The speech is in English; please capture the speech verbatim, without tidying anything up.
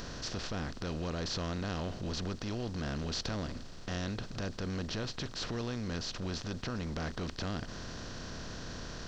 It's the fact that what I saw now was what the old man was telling, and that the majestic swirling mist was the turning back of time.